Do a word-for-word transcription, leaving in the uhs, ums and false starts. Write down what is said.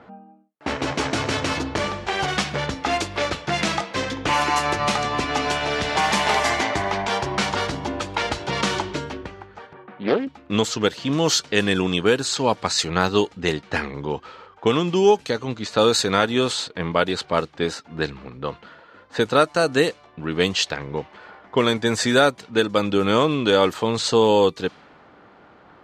Y hoy nos sumergimos en el universo apasionado del tango, con un dúo que ha conquistado escenarios en varias partes del mundo. Se trata de Revenge Tango, con la intensidad del bandoneón de Alfonso Trepanares